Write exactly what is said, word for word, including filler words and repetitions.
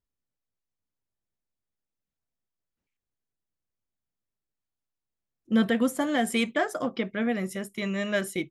¿No te gustan las citas o qué preferencias tienen las citas?